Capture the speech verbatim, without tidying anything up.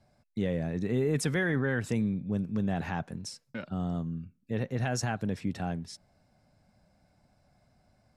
Yeah, yeah. It, it's a very rare thing when, when that happens. Yeah. Um, it, it has happened a few times.